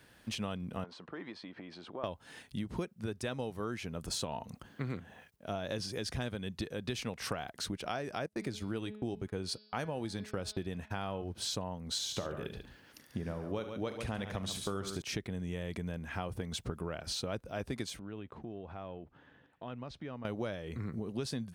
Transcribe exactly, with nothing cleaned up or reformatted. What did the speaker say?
On, on some previous E Ps as well, you put the demo version of the song mm-hmm. uh, as as kind of an ad- additional tracks, which I, I think is really cool because I'm always interested in how songs started. started. You know, what, what, what, what kind of comes, comes first, the chicken and the egg, and then how things progress. So I, I think it's really cool how on Must Be On My Way, mm-hmm. listening